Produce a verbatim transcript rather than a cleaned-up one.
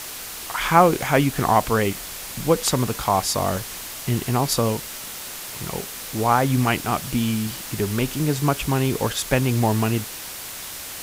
how how you can operate, what some of the costs are, and, and also, you know, why you might not be either making as much money or spending more money